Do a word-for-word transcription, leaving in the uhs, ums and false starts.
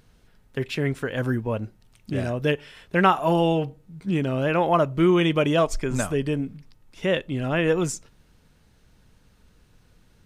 they're cheering for everyone. You yeah. know, they they're not oh, you know, they don't want to boo anybody else because no. they didn't hit. You know, it was